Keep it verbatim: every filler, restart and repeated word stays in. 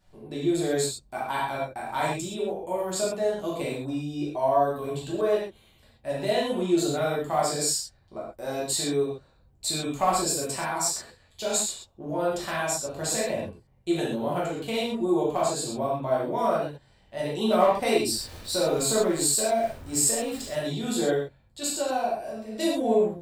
the user's uh, uh, uh, I D or, or something. Okay, we are going to do it, and then we use another process uh, to to process the task, just one task per second. Even one hundred K, we will process it one by one and in our pace. So the server is, set, is saved, and the user just uh, they will